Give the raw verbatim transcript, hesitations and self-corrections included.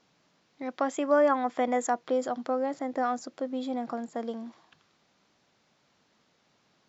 Responsible young offenders are placed on programmes centred on supervision and counselling